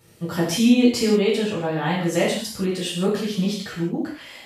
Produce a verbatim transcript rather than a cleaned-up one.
demokratietheoretisch oder rein gesellschaftspolitisch wirklich nicht klug.